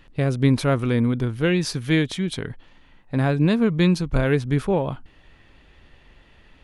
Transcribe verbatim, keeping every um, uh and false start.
He has been traveling with a very severe tutor and has never been to Paris before.